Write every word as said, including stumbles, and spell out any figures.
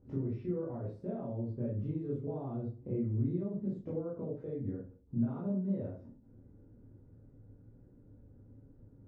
to assure ourselves that Jesus was a real historical figure, not a myth,